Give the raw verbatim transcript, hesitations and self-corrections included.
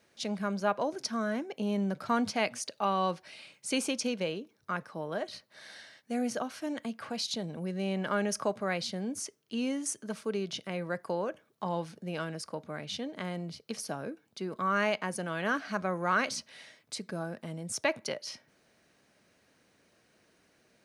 comes up all the time in the context of C C T V, I call it. There is often a question within owners' corporations, is the footage a record of the owners' corporation? And if so, do I, as an owner, have a right to go and inspect it?